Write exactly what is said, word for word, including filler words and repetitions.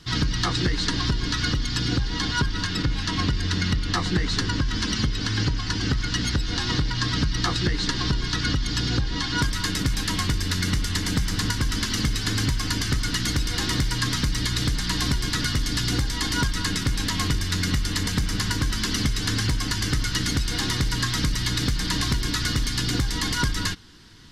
House Nation. House Nation. House Nation.